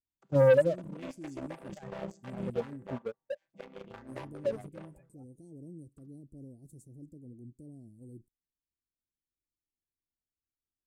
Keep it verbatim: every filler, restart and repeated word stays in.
เออแล้วก็Sí, me parece súper súper bien ese tema. Claro, cabrón, está que, pero hace, hace falta como que un tema, ok,